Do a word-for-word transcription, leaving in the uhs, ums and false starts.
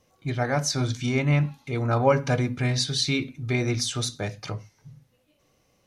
Il ragazzo sviene e una volta ripresosi vede il suo spettro.